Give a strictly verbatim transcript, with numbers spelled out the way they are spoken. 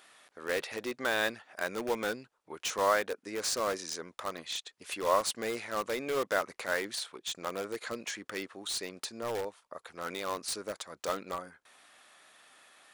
A red-headed man and the woman were tried at the assizes and punished. If you ask me how they knew about the caves, which none of the country people seemed to know of, I can only answer that I don't know.